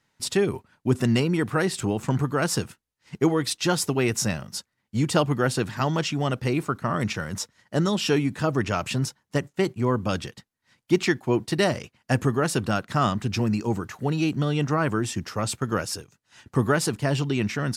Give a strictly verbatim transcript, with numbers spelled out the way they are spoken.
too, with the Name Your Price tool from Progressive. It works just the way it sounds. You tell Progressive how much you want to pay for car insurance, and they'll show you coverage options that fit your budget. Get your quote today at Progressive dot com to join the over twenty-eight million drivers who trust Progressive. Progressive Casualty Insurance